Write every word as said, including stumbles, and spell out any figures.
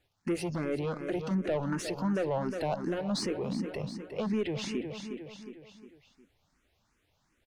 Desiderio ritentò una seconda volta l'anno seguente e vi riuscì.